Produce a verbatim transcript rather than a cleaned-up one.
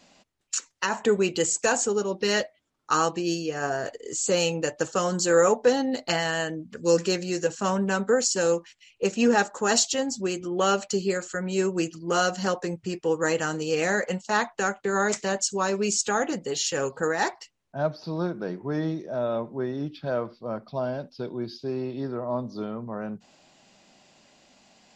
after we discuss a little bit, I'll be uh, saying that the phones are open, and we'll give you the phone number. So if you have questions, we'd love to hear from you. We love helping people right on the air. In fact, Doctor Art, that's why we started this show, correct? Absolutely. We uh, we each have uh, clients that we see either on Zoom or in